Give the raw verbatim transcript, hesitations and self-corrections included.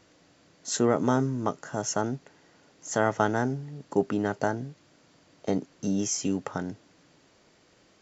Suratman Markasan Saravanan Gopinathan and Yee Siew Pun